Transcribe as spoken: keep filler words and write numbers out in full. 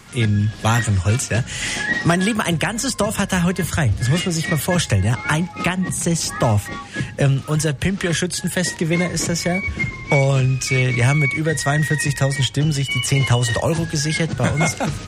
in Barenholz, ja. Mein Lieben, ein ganzes Dorf hat da heute frei. Das muss man sich mal vorstellen, ja. Ein ganzes Dorf. Ähm, unser Pimpio Schützenfestgewinner ist das ja. Und äh, die haben mit über zweiundvierzigtausend Stimmen sich die zehntausend Euro gesichert bei uns.